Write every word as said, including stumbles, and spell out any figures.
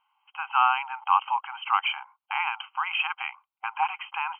Design and thoughtful construction, and free shipping, and that extends